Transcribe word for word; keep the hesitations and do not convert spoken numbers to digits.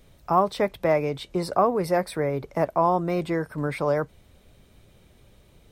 All checked baggage is always X-rayed at all major commercial airports.